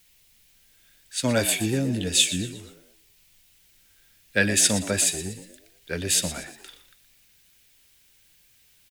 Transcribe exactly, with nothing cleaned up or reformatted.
sans la fuir ni la suivre, la laissant passer, la laissant être.